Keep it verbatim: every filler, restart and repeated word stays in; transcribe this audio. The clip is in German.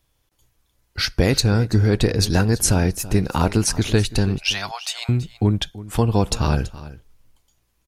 Später gehörte es lange Zeit den Adelsgeschlechtern Žerotín und von Rottal.